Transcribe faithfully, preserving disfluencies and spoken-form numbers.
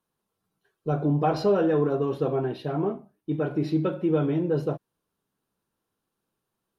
La comparsa de llauradors de Beneixama hi participa activament des de fa anys.